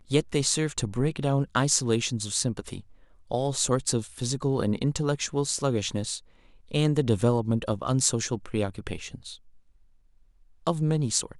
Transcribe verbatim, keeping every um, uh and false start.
Yet they serve to break down isolations of sympathy, all sorts of physical and intellectual sluggishness, and the development of unsocial preoccupations. Of many sorts.